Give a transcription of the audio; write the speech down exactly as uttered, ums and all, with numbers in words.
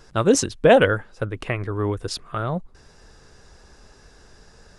"Now this is better," said the kangaroo with a smile.